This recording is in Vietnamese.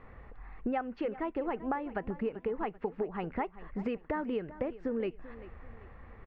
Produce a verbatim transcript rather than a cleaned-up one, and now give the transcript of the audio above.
Nhằm triển khai kế hoạch bay và thực hiện kế hoạch phục vụ hành khách dịp cao điểm Tết Dương lịch,